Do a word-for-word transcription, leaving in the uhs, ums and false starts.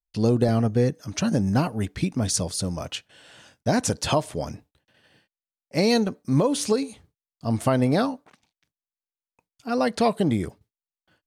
slow down a bit. I'm trying to not repeat myself so much. That's a tough one. And mostly, I'm finding out, I like talking to you.